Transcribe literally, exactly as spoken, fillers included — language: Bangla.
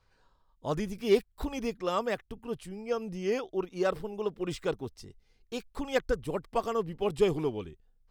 অদিতিকে এক্ষুণি দেখলাম এক টুকরো চুইংগাম দিয়ে ওর ইয়ারফোনগুলো পরিষ্কার করছে। এক্ষুণি একটা জট পাকানো বিপর্যয় হল বলে!